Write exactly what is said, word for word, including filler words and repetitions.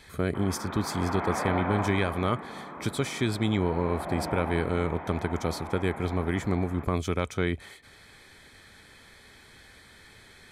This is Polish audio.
w instytucji z dotacjami będzie jawna. Czy coś się zmieniło w tej sprawie od tamtego czasu? Wtedy jak rozmawialiśmy, mówił pan, że raczej